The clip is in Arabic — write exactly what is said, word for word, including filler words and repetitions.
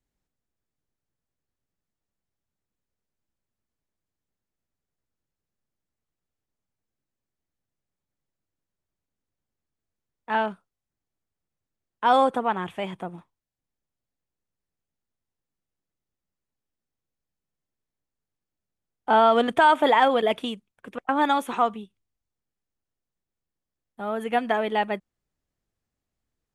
اه. اه طبعا عارفاها طبعا. اه واللي تقف الاول اكيد كنت بلعبها انا وصحابي. اه دي جامده قوي اللعبه دي.